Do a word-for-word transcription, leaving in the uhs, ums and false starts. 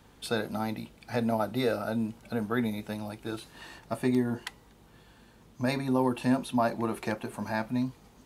set at ninety. I had no idea. I didn't, I didn't breed anything like this. I figure maybe lower temps might would have kept it from happening.